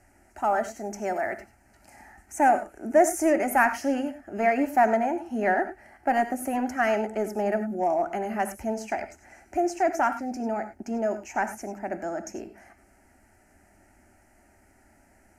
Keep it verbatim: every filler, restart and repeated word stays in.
polished and tailored. So this suit is actually very feminine here, but at the same time is made of wool, and it has pinstripes. Pinstripes often denote, denote trust and credibility.